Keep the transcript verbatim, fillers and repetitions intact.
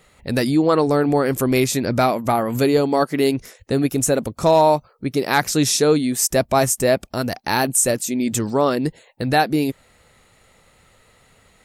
and that you want to learn more information about viral video marketing, then we can set up a call. We can actually show you step by step on the ad sets you need to run, and that being